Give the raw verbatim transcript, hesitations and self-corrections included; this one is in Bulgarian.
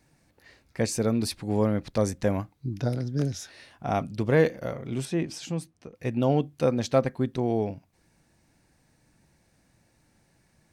Така че се радвам да си поговорим по тази тема. Да, разбира се. А, добре, Люси, всъщност едно от нещата, които